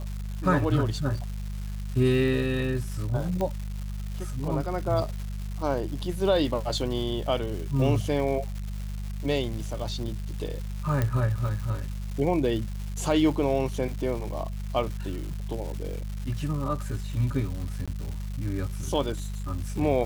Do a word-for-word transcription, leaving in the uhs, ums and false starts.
上り下りします。へえ、すごい。結構なかなか、はい、行きづらい場所にある温泉をメインに探しに行ってて、はいはいはいはい。日本で最奥の温泉っていうのがあるっていうことなので、一番アクセスしにくい温泉というやつそうです。なんですね。も